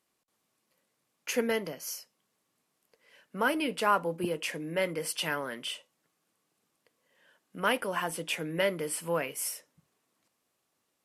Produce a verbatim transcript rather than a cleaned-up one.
Tremendous. My new job will be a tremendous challenge. Michael has a tremendous voice.